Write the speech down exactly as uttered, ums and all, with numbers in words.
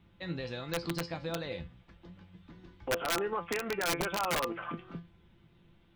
¿Desde dónde escuchas Café Ole? Pues ahora mismo estoy en Villaviciosa de Odón.